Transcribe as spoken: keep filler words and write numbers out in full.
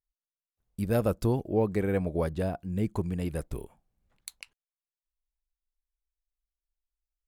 ithathatũ wongerere mũgwanja nĩ ikũmi na ithatũ.